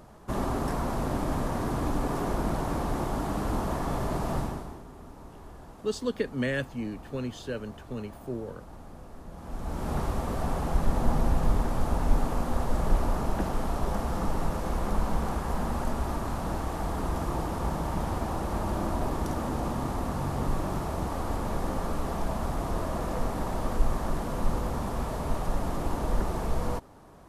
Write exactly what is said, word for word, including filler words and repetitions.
Let's look at Matthew twenty-seven twenty-four.